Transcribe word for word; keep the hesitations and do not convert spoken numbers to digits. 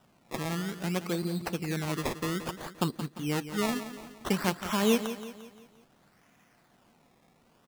Foreign immigrating to the United States from Ethiopia, they have hired